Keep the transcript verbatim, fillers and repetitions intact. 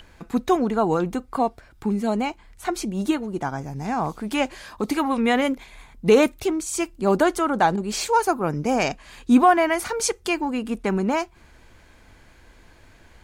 보통 우리가 월드컵 본선에 삼십이 개국이 나가잖아요. 그게 어떻게 보면은 네 팀씩 여덟 조로 나누기 쉬워서 그런데 이번에는 삼십 개국이기 때문에